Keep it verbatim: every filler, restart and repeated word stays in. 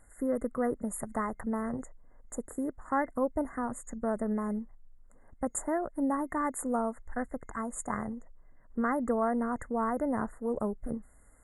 fear the greatness of thy command, to keep heart open house to brother men. But till in thy God's love perfect I stand, my door not wide enough will open.